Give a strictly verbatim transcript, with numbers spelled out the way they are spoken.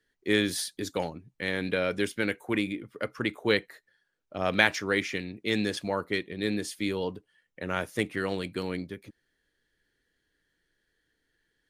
is is gone. And uh, there's been a, quitty, a pretty quick uh, maturation in this market and in this field. And I think you're only going to